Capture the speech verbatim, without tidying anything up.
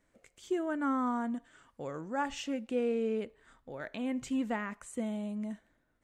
QAnon or Russiagate or anti-vaxxing.